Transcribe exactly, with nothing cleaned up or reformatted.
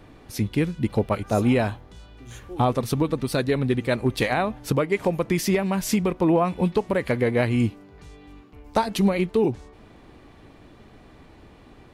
singkir di Coppa Italia. Hal tersebut tentu saja menjadikan U C L sebagai kompetisi yang masih berpeluang untuk mereka gagahi. Tak cuma itu,